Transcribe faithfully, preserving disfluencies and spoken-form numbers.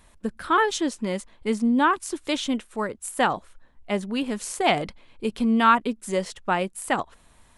The consciousness is not sufficient for itself. As we have said, it cannot exist by itself.